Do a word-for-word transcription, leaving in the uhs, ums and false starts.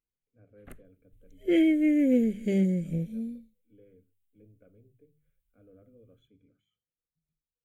La red de alcantarillado lentamente a lo largo de los siglos.